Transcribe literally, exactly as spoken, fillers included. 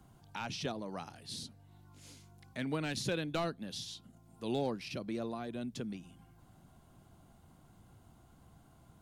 I shall arise. And when I sit in darkness, the Lord shall be a light unto me.